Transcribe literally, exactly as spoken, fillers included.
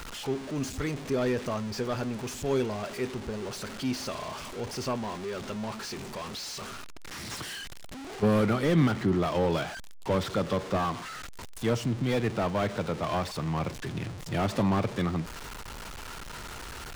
kun, kun sprintti ajetaan, niin se vähän niin kuin spoilaa etupellossa kisaa. Oot sä samaa mieltä Maxin kanssa? No en mä kyllä ole, koska tota, jos nyt mietitään vaikka tätä Aston Martinia, ja Aston Martinhan